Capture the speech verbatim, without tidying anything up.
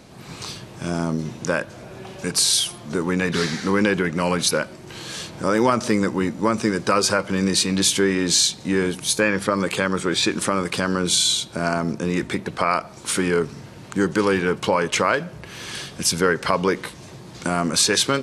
Um, that it's that we need to we need to acknowledge that. I think one thing that we one thing that does happen in this industry is you stand in front of the cameras, or you sit in front of the cameras, um, and you get picked apart for your your ability to apply your trade. It's a very public um, assessment.